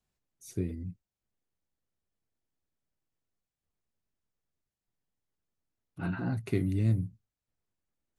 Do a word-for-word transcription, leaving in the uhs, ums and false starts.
Sí. Ah, qué bien.